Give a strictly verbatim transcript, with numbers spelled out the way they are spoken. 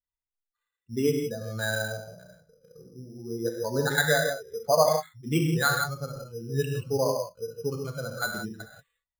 ليه؟ لما ويحصل لنا حاجه فرح بنجم يعني مثلا نزلت صوره صوره مثلا حد بيضحك